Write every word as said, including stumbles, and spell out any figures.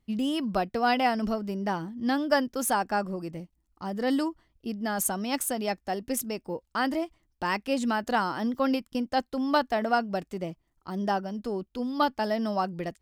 ಇಡೀ ಬಟ್ವಾಡೆ ಅನುಭವ್‌ದಿಂದ ನಂಗಂತೂ ಸಾಕಾಗ್ಹೋಗಿದೆ, ಅದ್ರಲ್ಲೂ ಇದ್ನ ಸಮಯಕ್ ಸರ್ಯಾಗ್ ತಲ್ಪಿಸ್ಬೇಕು ಆದ್ರೆ ಪ್ಯಾಕೇಜ್ ಮಾತ್ರ ಅನ್ಕೊಂಡಿದ್ಕಿಂತ ತುಂಬಾ ತಡವಾಗ್ ಬರ್ತಿದೆ ಅಂದಾಗಂತೂ ತುಂಬಾ ತಲೆನೋವಾಗ್ಬಿಡತ್ತೆ.